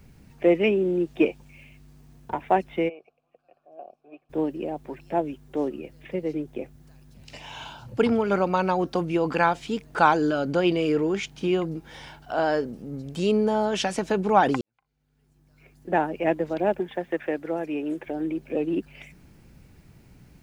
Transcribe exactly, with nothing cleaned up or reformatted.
Fereiniche a face victorie, a purta victorie. Fereiniche. Primul roman autobiografic al Doinei Ruști din șase februarie. Da, e adevărat, în șase februarie intră în librării